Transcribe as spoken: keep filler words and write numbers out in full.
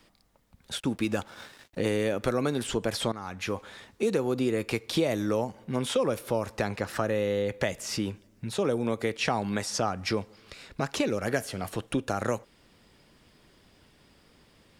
stupida, eh, perlomeno il suo personaggio. Io devo dire che Chiello non solo è forte anche a fare pezzi, non solo è uno che ha un messaggio, ma Chiello, ragazzi, è una fottuta rock.